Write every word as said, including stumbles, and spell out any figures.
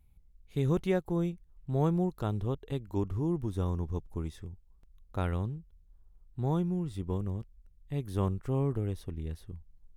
শেহতীয়াকৈ মই মোৰ কান্ধত এক গধুৰ বোজা অনুভৱ কৰিছো কাৰণ মই মোৰ জীৱনত এক যন্ত্ৰৰ দৰে চলি আছোঁ।